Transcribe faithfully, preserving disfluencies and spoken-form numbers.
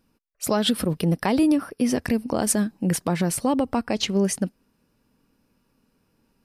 Сложив руки на коленях и закрыв глаза, госпожа слабо покачивалась на